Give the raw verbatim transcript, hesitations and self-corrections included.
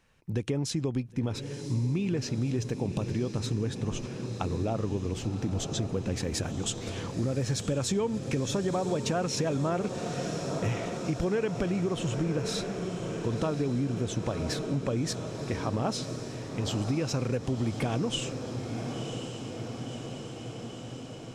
de que han sido víctimas miles y miles de compatriotas nuestros a lo largo de los últimos cincuenta y seis años. Una desesperación que los ha llevado a echarse al mar eh, y poner en peligro sus vidas con tal de huir de su país. Un país que jamás, en sus días republicanos,